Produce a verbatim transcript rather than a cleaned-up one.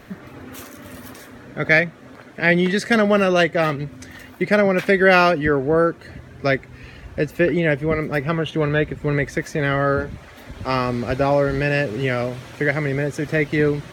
Okay, and you just kind of want to like um you kind of want to figure out your work, like it's fit, you know, if you want to, like, how much do you want to make. If you want to make sixty an hour, um a dollar a minute, you know, figure out how many minutes it would take you.